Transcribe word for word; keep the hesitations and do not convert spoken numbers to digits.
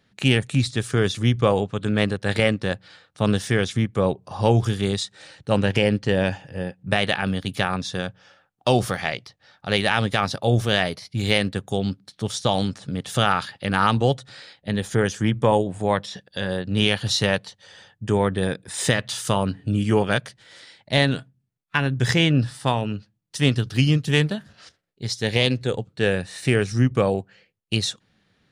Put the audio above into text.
keer kiest de first repo op het moment dat de rente van de first repo hoger is dan de rente uh, bij de Amerikaanse overheid. Alleen de Amerikaanse overheid, die rente komt tot stand met vraag en aanbod. En de first repo wordt uh, neergezet door de Fed van New York. En aan het begin van twintig drieëntwintig is de rente op de first repo is